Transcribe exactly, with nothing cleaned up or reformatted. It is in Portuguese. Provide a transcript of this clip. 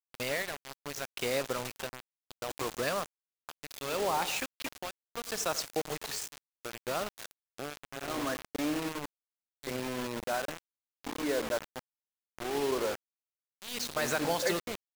merda, alguma coisa quebra, ou então dá um problema, a pessoa eu acho que pode processar se for muito simples, tá ligado? Não, mas tem, tem garantia da construtora. Isso, mas a construtora,